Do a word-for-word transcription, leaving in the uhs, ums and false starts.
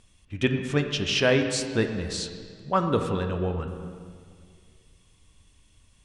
You didn't flinch a shade's thickness. Wonderful in a woman.